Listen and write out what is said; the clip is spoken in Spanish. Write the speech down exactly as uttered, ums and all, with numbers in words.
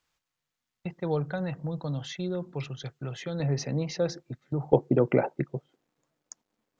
Este volcán es muy conocido por sus explosiones de cenizas y flujos piroclásticos.